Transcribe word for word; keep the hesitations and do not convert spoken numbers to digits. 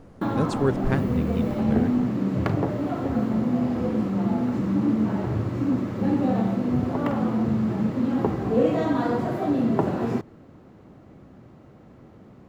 That's worth patenting, he declared.